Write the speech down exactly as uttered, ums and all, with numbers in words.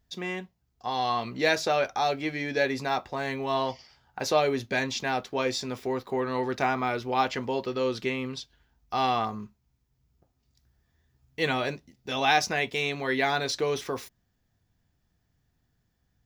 man. Um, yes, I'll, I'll give you that he's not playing well. I saw he was benched now twice in the fourth quarter and overtime. I was watching both of those games. Um, you know, and the last night game where Giannis goes for